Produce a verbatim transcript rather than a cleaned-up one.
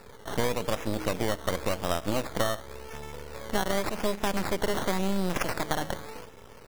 de otras iniciativas parecidas a las nuestras. La verdad es que se están nosotros con nuestro escaparate.